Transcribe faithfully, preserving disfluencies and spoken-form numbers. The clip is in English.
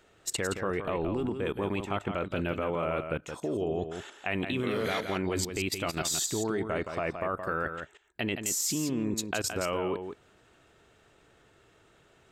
territory a little bit when we talked about the novella The Toll, and even though that one was based on a story by Clive Barker, and it seemed as though